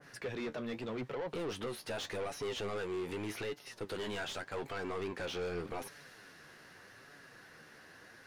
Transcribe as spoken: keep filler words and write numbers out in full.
hry je tam nejaký nový prvok? Je už dosť ťažké vlastne niečo nové vymyslieť, toto nie je až taká úplne novinka, že vlastne